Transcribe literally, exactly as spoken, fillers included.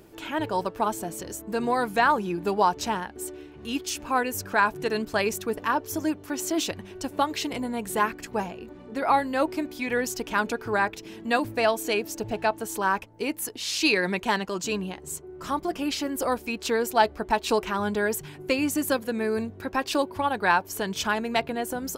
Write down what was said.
mechanical the process is, the more value the watch has. Each part is crafted and placed with absolute precision to function in an exact way. There are no computers to counter-correct, no fail-safes to pick up the slack. It's sheer mechanical genius. Complications or features like perpetual calendars, phases of the moon, perpetual chronographs, and chiming mechanisms